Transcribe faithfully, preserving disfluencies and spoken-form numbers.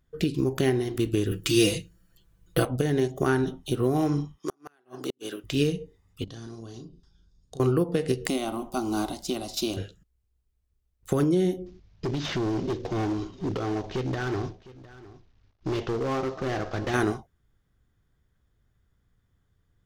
tic mukene bebedo tye dok bene kwan i rom mamalo bebedo tye pi dano weng kun lube ki kero pa ngat acel acel. Pwonye bicung i kom dongo kit dano, mito woro twero pa dano.